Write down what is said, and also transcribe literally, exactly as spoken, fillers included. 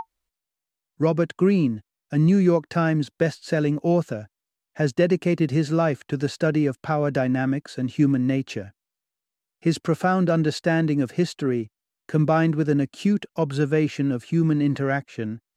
Robert Greene, a New York Times best-selling author, has dedicated his life to the study of power dynamics and human nature. His profound understanding of history, combined with an acute observation of human interaction,